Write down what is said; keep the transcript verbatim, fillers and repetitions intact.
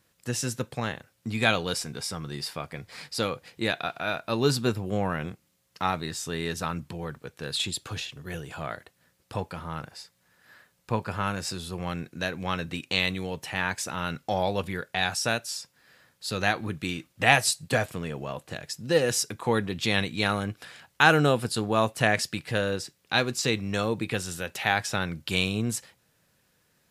This is the plan. You got to listen to some of these fucking... So, yeah, uh, Elizabeth Warren, obviously, is on board with this. She's pushing really hard. Pocahontas. Pocahontas is the one that wanted the annual tax on all of your assets. So that would be... That's definitely a wealth tax. This, according to Janet Yellen, I don't know if it's a wealth tax because... I would say no, because it's a tax on gains.